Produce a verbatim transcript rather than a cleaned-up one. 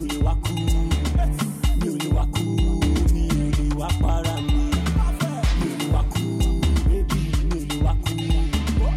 mi wá kú mi ò lè wá kú mi ò lè wá para mi mi ò lè wá kú baby mi ò lè wá kú